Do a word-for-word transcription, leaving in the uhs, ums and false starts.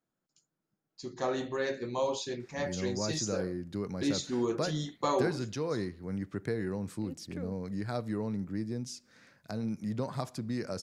to calibrate the motion capturing you know, why system. Why should I do it myself? Please do a but T-pose. There's a joy when you prepare your own food. It's you true. know, you have your own ingredients, and you don't have to be a